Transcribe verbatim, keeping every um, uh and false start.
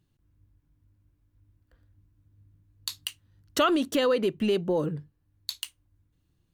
Tomike wey dey play ball